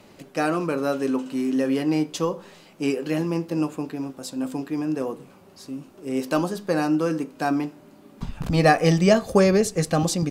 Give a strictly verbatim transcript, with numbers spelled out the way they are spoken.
platicaron, ¿verdad?, de lo que le habían hecho, eh, realmente no fue un crimen pasional, fue un crimen de odio, ¿sí? Eh, estamos esperando el dictamen. Mira, el día jueves estamos invitando